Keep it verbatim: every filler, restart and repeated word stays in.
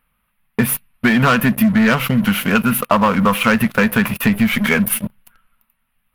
Es beinhaltet die Beherrschung des Schwertes, aber überschreitet gleichzeitig technische Grenzen.